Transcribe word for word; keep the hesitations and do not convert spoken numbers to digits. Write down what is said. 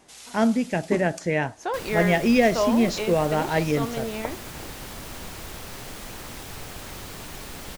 handik ateratzea, baina ia ezinezkoa da haientzat.